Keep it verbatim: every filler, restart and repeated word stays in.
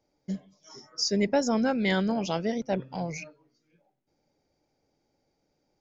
Ce n'est pas un homme, mais un ange, un véritable ange.